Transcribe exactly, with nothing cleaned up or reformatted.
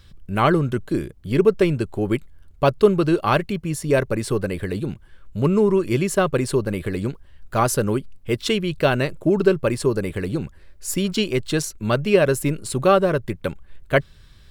நாளொன்றுக்கு இருபத்தைந்து கோவிட், பத்தொன்பது ஆர்டி பிசிஆர் பரிசோதனைகளையும், முன்னூறு எலிசா பரிசோதனைகளையும், காசநோய், எச்ஐவிக்கான கூடுதல் பரிசோதனைகளையும் சிஜிஎச்எஸ் மத்திய அரசின் சுகாதாரத் திட்டம் கட்